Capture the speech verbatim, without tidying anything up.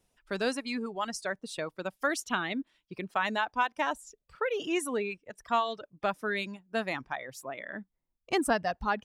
For those of you who want to start the show for the first time, you can find that podcast pretty easily. It's called Buffering the Vampire Slayer. Inside that podcast